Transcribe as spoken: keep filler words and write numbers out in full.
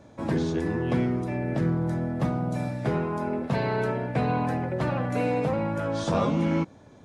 Missing you. Some